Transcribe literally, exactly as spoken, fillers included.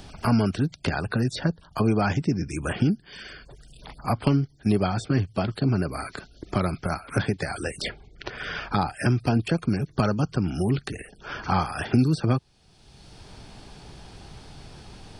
आमंत्रित कैल करे छत। अविवाहित दीदी बहिन अपन निवास में पर्व के मनेबाक परंपरा रहते आल आ एम पंचक में पर्वत मूल के आ हिंदू सभा